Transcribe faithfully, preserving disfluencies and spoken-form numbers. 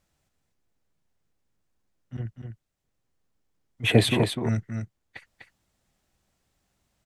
م- م. مش مش هيسوق. هيسوق. م- م.